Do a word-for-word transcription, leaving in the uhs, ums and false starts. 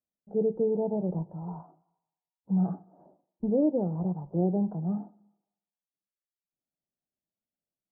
セキュリティレベルだと、まあ、じゅうびょうあれば十分かな。